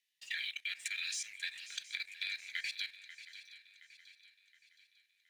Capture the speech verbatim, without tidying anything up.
die Autobahn verlassen, wenn ich das beantragen möchte.